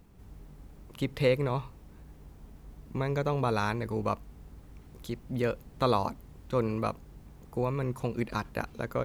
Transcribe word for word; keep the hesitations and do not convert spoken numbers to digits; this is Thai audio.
กิฟเทคเนาะมันก็ต้องบาลานซ์แต่กูแบบกิฟเยอะตลอดจนแบบกูว่ามันคงอึดอัดอะแล้วก็